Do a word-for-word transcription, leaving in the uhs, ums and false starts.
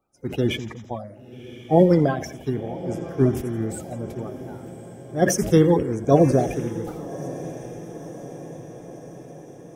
specification compliant. Only Maxi cable is approved for use on the two I path. Maxi cable is double jacketed with